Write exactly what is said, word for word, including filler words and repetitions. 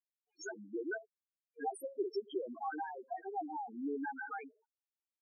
dần biến mất. Lãi suất của thị trường online tại các ngân hàng như Nam Á Banh